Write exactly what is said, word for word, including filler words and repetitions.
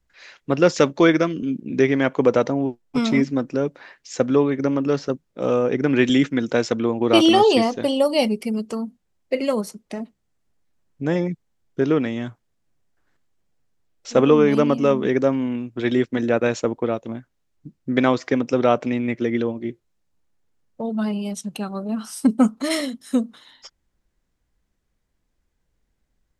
मतलब सबको एकदम, देखिए मैं आपको बताता हूँ वो हम्म। चीज, मतलब सब लोग एकदम, मतलब सब अ, एकदम रिलीफ मिलता है सब लोगों को रात में पिल्लो उस ही चीज है, से। पिल्लो कह रही थी मैं तो। पिल्लो हो सकता है। नहीं, पिलो नहीं है। सब पिल्लो लोग एकदम, नहीं है। मतलब एकदम रिलीफ मिल जाता है सबको रात में, बिना उसके मतलब रात नहीं निकलेगी लोगों की। ओ भाई, ऐसा क्या हो गया?